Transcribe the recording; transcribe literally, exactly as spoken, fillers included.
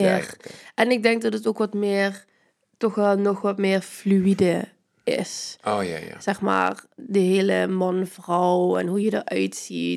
Ja, okay. En ik denk dat het ook wat meer, toch wel nog wat meer fluïde is. Oh ja, ja. Zeg maar, de hele man-vrouw en hoe je eruit ziet.